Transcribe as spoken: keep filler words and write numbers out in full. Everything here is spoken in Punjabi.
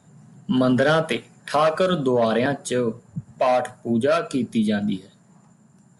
ਮੰਦਰਾਂ ਤੇ ਠਾਕਰ ਦੁਆਰਿਆਂ ਚ ਪਾਠ ਪੂਜਾ ਕੀਤੀ ਜਾਂਦੀ ਹੈ